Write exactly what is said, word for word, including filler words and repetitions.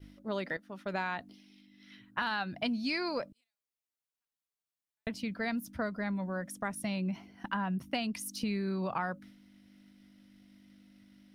really grateful for that. Um, and you, Gratitude Grams program, where we're expressing um, thanks to our